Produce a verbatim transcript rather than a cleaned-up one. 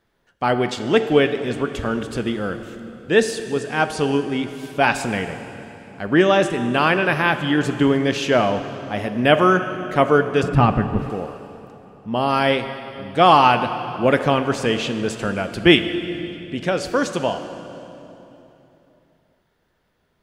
by which liquid is returned to the Earth. This was absolutely fascinating. I realized in nine and a half years of doing this show, I had never covered this topic before. My God, what a conversation this turned out to be. Because first of all,